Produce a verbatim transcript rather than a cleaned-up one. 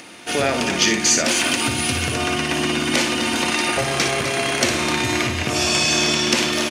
Pull out the jigsaw.